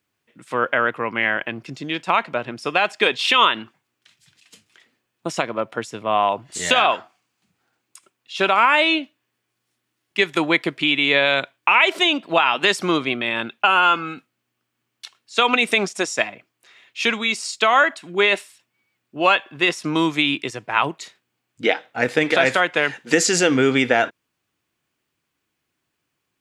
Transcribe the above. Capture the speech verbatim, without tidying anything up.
for Eric Romer and continue to talk about him. So that's good. Sean, let's talk about Percival. Yeah. So, should I give the Wikipedia? I think, wow, this movie, man. Um, so many things to say. Should we start with what this movie is about? Yeah, I think I start there. This is a movie that